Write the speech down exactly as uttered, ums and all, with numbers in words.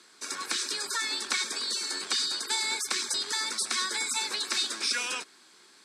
You'll find that the universe pretty much covers everything. Shut up.